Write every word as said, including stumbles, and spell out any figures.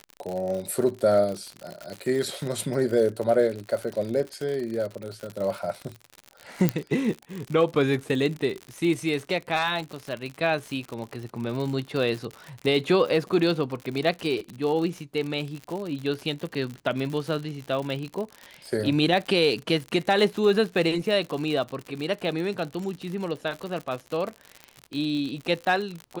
con frutas. Aquí somos muy de tomar el café con leche y ya ponerse a trabajar. No, pues excelente. Sí, sí, es que acá en Costa Rica sí, como que se comemos mucho eso. De hecho, es curioso porque mira que yo visité México y yo siento que también vos has visitado México. Sí. Y mira que, que, qué tal estuvo esa experiencia de comida, porque mira que a mí me encantó muchísimo los tacos al pastor. Y, y qué tal,